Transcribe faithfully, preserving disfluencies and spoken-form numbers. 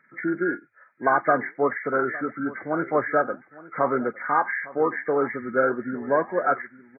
T V. Locked On Sports Today is here for you twenty-four seven, covering the top sports stories of the day with you local experts